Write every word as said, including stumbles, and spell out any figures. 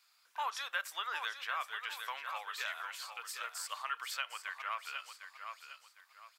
Oh, dude, that's literally oh, their dude, job. They're just phone call receivers. Yeah, that's that's one hundred percent what their job is.